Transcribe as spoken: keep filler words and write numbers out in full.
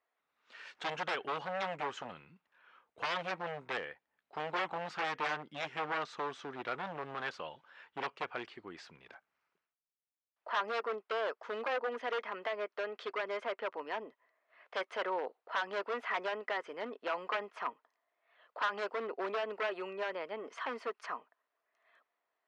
전주대 오학령 교수는 광해군대 궁궐공사에 대한 이해와 서술이라는 논문에서 이렇게 밝히고 있습니다. 광해군 때 궁궐공사를 담당했던 기관을 살펴보면 대체로 광해군 사 년까지는 영건청, 광해군 오 년과 육 년에는 선수청,